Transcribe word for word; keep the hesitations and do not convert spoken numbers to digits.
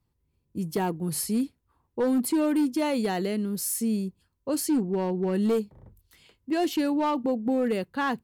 ìjàgùnsí. Ohun tí ó rí jẹ́ ìyàlẹ́nu sí i, ó sì wọ́ ọ wọlé. Bí ó ṣe wọ́ gbogbo rẹ̀ káàkiri